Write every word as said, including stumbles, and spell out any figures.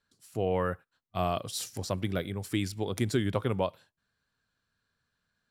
for uh for something like, you know, Facebook. Again, so you're talking about